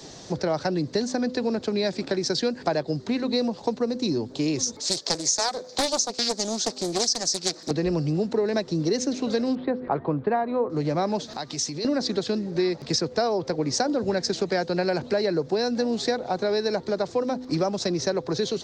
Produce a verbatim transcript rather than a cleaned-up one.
Estamos trabajando intensamente con nuestra unidad de fiscalización para cumplir lo que hemos comprometido, que es fiscalizar todas aquellas denuncias que ingresen, así que no tenemos ningún problema que ingresen sus denuncias, al contrario, lo llamamos a que si viene una situación de que se está obstaculizando algún acceso peatonal a las playas, lo puedan denunciar a través de las plataformas y vamos a iniciar los procesos.